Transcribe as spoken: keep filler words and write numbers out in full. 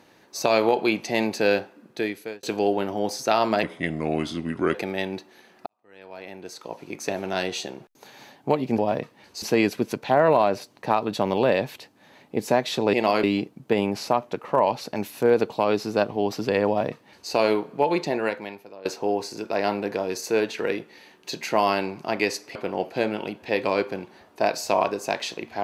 So what we tend to do first of all when horses are making noises, we recommend upper airway endoscopic examination. What you can see is with the paralysed cartilage on the left, it's actually, you know, being sucked across and further closes that horse's airway. So what we tend to recommend for those horses that they undergo surgery to try and, I guess, peg or permanently peg open that side that's actually paralysed.